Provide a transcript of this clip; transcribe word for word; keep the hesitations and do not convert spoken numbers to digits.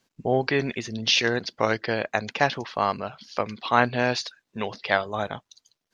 Morgan is an insurance broker and cattle farmer from Pinehurst, North Carolina.